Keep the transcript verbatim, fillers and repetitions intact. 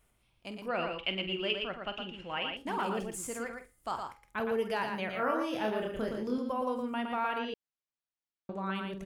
and groped and then be late for a fucking flight? No, I would consider it fuck. I would have gotten there early. I would have put lube all over my body. Line with